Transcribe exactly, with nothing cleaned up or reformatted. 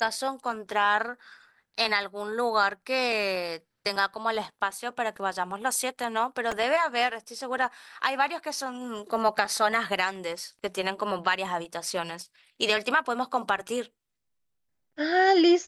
gustoso encontrar en algún lugar que tenga como el espacio para que vayamos los siete, ¿no? Pero debe haber, estoy segura. Hay varios que son como casonas grandes, que tienen como varias habitaciones. Y de última podemos compartir. Ah, listo.